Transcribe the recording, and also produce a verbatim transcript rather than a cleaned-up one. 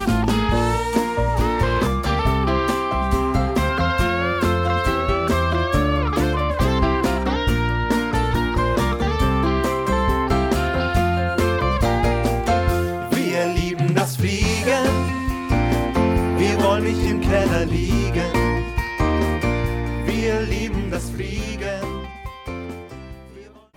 Nicht im Keller liegen. Wir lieben das Fliegen.